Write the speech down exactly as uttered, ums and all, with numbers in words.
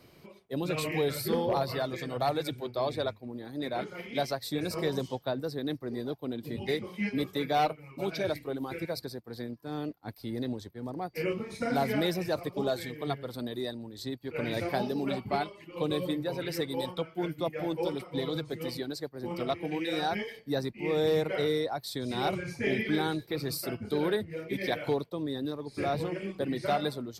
Hemos expuesto hacia los honorables diputados y a la comunidad en general las acciones que desde Empocaldas se vienen emprendiendo con el fin de mitigar muchas de las problemáticas que se presentan aquí en el municipio de Marmato. Las mesas de articulación con la personería del municipio, con el alcalde municipal, con el fin de hacerle seguimiento punto a punto de los pliegos de peticiones que presentó la comunidad y así poder eh, accionar un plan que se estructure y que a corto, mediano y largo plazo permita darle solución